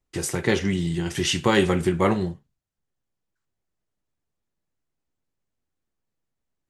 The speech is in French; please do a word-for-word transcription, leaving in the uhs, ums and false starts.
casse la cage, lui, il réfléchit pas, il va lever le ballon.